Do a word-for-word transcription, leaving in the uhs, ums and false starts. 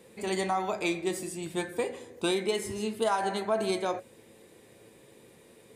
चले जाना होगा H D S C C effect पे। तो एच डी एस सी सी पे आ जाने के बाद ये जो